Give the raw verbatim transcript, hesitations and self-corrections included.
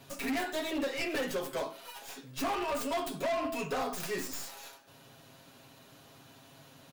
created in the image of God. John was not born to doubt Jesus.